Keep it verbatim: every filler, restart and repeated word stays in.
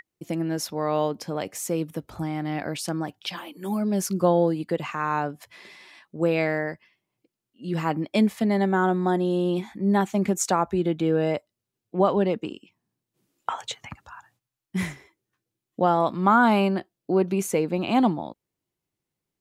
anything in this world to like save the planet or some like ginormous goal you could have where you had an infinite amount of money, nothing could stop you to do it, what would it be? I'll let you think about it. Well, mine would be saving animals.